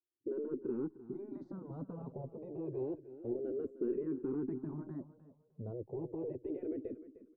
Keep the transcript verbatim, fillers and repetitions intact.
ನನ್ನ ಹತ್ರ ಇಂಗ್ಲಿಷ್ ಅಲ್ಲಿ ಮಾತಾಡೋಕೆ ಒಪ್ಪದಿದ್ದಾಗ ಅವನನ್ನ ಸರಿಯಾಗಿ ತರಾಟೆಗೆ ತಗೊಂಡೆ. ನನ್ನ ಕೋಪ ನೆತ್ತಿಗೇರ್ಬಿಟ್ಟಿದೆ.